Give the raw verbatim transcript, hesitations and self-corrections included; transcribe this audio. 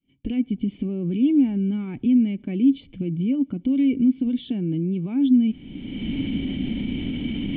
тратите свое время на энное количество дел, которые ну, совершенно не важны.